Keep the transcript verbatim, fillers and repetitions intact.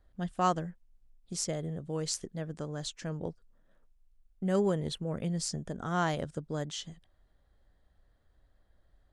"My father," he said in a voice that nevertheless trembled, "no one is more innocent than I of the bloodshed."